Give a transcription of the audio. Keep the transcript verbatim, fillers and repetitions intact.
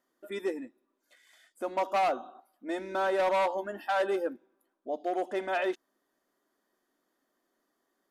في ذهنه. ثم قال: مما يراه من حالهم وطرق معيشتهم